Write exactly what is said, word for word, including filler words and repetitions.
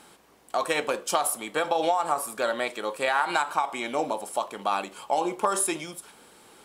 Okay, but trust me, Bimbo Winehouse is gonna make it, okay? I'm not copying no motherfucking body. Only person you...